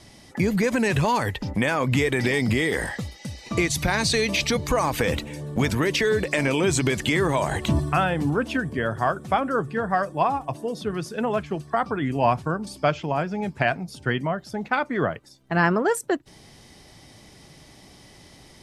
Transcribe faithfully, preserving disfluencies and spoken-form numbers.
You've given it heart. Now get it in gear. It's Passage to Profit with Richard and Elizabeth Gearhart. I'm Richard Gearhart, founder of Gearhart Law, a full-service intellectual property law firm specializing in patents, trademarks, and copyrights. And I'm Elizabeth.